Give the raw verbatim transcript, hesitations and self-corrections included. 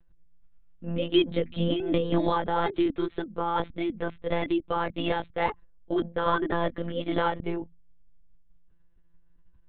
मिगी यकीन नहीं होआ दा जे तुस बास दे दफ्तरै दी पार्टी आस्तै ओह् दागदार कमीज ला 'रदे ओ।